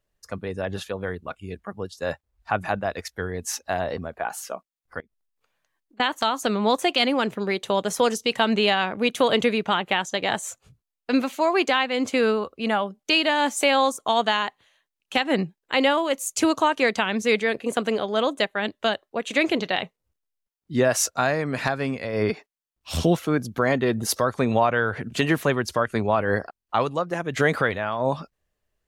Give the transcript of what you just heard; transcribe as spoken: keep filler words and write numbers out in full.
companies. I just feel very lucky and privileged to have had that experience uh, in my past. So great. That's awesome. And we'll take anyone from Retool. This will just become the uh, Retool interview podcast, I guess. And before we dive into, you know, data, sales, all that, Kevin, I know it's two o'clock your time, so you're drinking something a little different, but what you drinking today? Yes, I'm having a Whole Foods branded sparkling water, ginger flavored sparkling water. I would love to have a drink right now.